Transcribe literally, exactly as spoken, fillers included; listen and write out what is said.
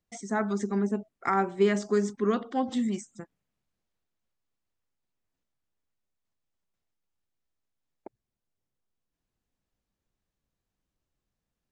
sabe? Você começa a ver as coisas por outro ponto de vista.